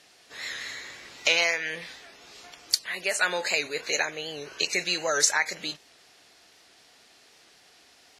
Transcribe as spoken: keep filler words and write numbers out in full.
And I guess I'm okay with it. I mean, it could be worse. I could be